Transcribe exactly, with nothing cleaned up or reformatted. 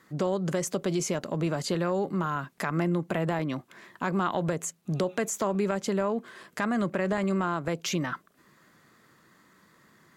do dvestopäťdesiat obyvateľov má kamennú predajňu. Ak má obec do päťsto obyvateľov, kamennú predajňu má väčšina.